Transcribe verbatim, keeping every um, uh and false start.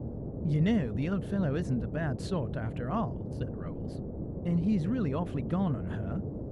"You know, the old fellow isn't a bad sort after all," said Rolls. "And he's really awfully gone on her.